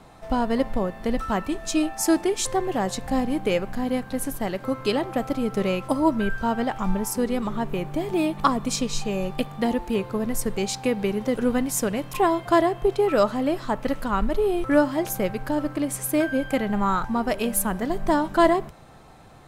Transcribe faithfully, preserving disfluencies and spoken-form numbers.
පාවල පොත්වල පදිංචි සුදේශ් තම රාජකාරිය දේවකාරයක් ලෙස සැලකූ ගිලන් රතරියදුරෙක්. ඔහු මේ පාවල අමරසූරිය මහාවිද්‍යාලයේ ආදි ශිෂ්‍යයෙක්. එක් දරු පියෙකු වන සුදේශ්ගේ බිරිඳ රුවනි සුනෙත්‍රා කරාපිටිය රෝහලේ හතර කාමරයේ රෝහල් සේවිකාවක ලෙස සේවය කරනවා. මව ඒ සඳලතා කරා